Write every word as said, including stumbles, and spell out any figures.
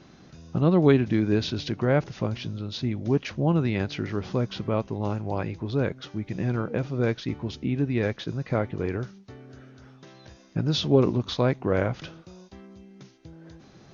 Another way to do this is to graph the functions and see which one of the answers reflects about the line y equals x. We can enter f of x equals e to the x in the calculator, and this is what it looks like graphed.